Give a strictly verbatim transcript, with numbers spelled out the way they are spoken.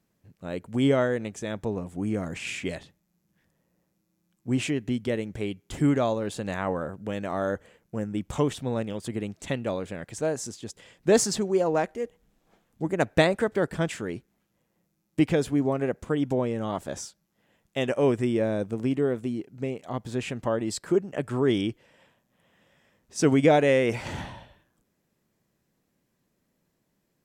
Like, we are an example of we are shit. We should be getting paid two dollars an hour when our when the post-millennials are getting ten dollars an hour. Because this is just, this is who we elected? We're going to bankrupt our country because we wanted a pretty boy in office. And, oh, the uh, the leader of the main opposition parties couldn't agree. So we got a...